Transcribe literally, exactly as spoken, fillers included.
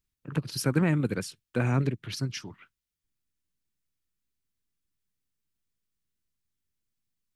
انت كنت بتستخدمها ايام مدرسه ده مية بالمية شور.